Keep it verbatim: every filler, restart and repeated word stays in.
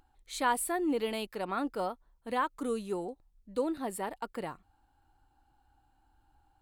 शासन निर्णय क्रमांक राकृयो दोन हजार अकरा